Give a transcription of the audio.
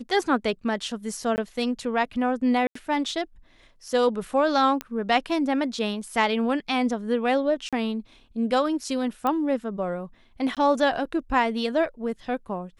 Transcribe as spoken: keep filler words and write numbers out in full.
It does not take much of this sort of thing to wreck an ordinary friendship. So, before long, Rebecca and Emma Jane sat in one end of the railway train in going to and from Riverboro, and Huldah occupied the other with her court.